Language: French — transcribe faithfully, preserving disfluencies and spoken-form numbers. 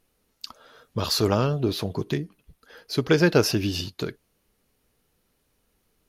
Marcelin, de son côté, se plaisait à ces visites.